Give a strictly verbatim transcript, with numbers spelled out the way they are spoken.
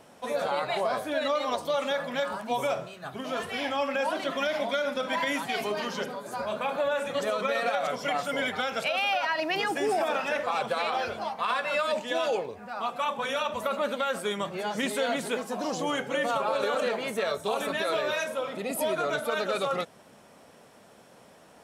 Sasvim je normalna stvar, neko nekog pogleda. Druže, ste vi normalno, ne znači ako nekog gledam da bi ga istijebo, druže. Pa kako vezi ko što gleda dečku pričam ili gledaš? E, ali meni je on cool. Pa da, ali je on cool. Ma kako ja, pa kakve te veze ima? Mi se, mi se, tu i pričam. Ali on je video, to sam teo reći. Ti nisi video, ali što da gledao kroz...